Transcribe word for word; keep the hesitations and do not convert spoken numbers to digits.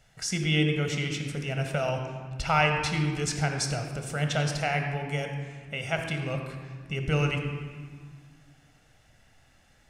C B A negotiation for the N F L tied to this kind of stuff. The franchise tag will get a hefty look, the ability